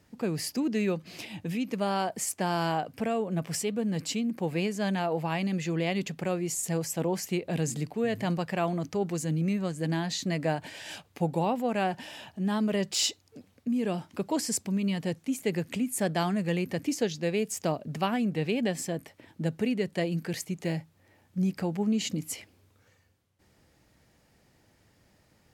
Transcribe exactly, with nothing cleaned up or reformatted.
Tukaj v studiu vidva sta prav na poseben način povezana v vajinem življenju, čeprav se v starosti razlikujete, ampak ravno to bo zanimivo z današnjega pogovora. Namreč, Miro, kako se spominjate tistega klica davnega leta tisoč devetsto dvaindevetdeset, da pridete in krstite Nika v bolnišnici?